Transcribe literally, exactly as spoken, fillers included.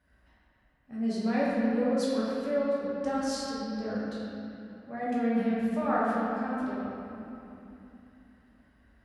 and his mouth and nose were filled with dust and dirt, rendering him far from comfortable.